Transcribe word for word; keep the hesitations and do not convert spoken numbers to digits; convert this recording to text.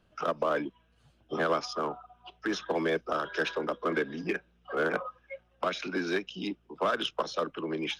trabalho em relação, principalmente à questão da pandemia, né? Basta dizer que vários passaram pelo Ministério